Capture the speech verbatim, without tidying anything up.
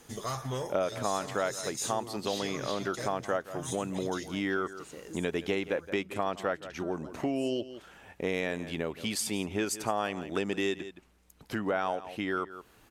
uh, contract. Klay Thompson's only under contract for one more year. You know, they gave that big contract to Jordan Poole, and, you know, he's seen his time limited throughout here.